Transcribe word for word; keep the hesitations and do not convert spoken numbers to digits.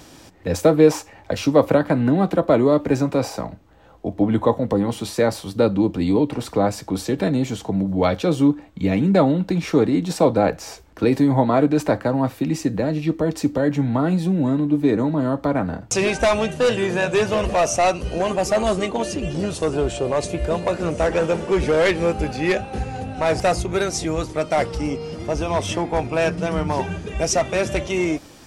Desta vez, a chuva fraca não atrapalhou a apresentação. O público acompanhou sucessos da dupla e outros clássicos sertanejos como Boate Azul e Ainda Ontem Chorei de Saudades. Cleiton e Romário destacaram a felicidade de participar de mais um ano do Verão Maior Paraná. A gente está muito feliz, né? Desde o ano passado. O ano passado nós nem conseguimos fazer o show. Nós ficamos para cantar, cantamos com o Jorge no outro dia. Mas está super ansioso para estar aqui, fazer o nosso show completo, né, meu irmão? Essa festa que...